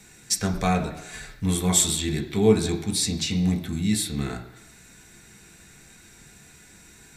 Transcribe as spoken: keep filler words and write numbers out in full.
estampada nos nossos diretores. Eu pude sentir muito isso na,